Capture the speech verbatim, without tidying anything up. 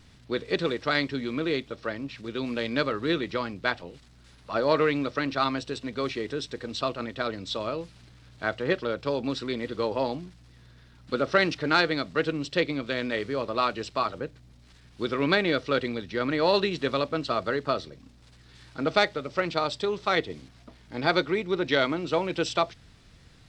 with Italy trying to humiliate the French, with whom they never really joined battle, by ordering the French armistice negotiators to consult on Italian soil, after Hitler told Mussolini to go home, with the French conniving at Britain's taking of their navy, or the largest part of it, with Romania flirting with Germany, all these developments are very puzzling. And the fact that the French are still fighting and have agreed with the Germans only to stop